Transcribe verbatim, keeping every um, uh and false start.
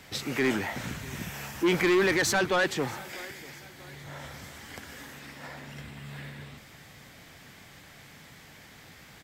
Es increíble. Increíble qué salto ha hecho.